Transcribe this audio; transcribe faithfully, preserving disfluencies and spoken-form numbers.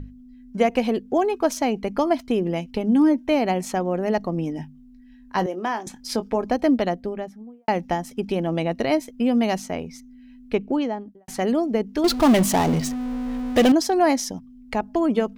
ya que es el único aceite comestible que no altera el sabor de la comida. Además, soporta temperaturas muy altas y tiene omega tres y omega seis, que cuidan la salud de tus comensales. Pero no solo eso, capullo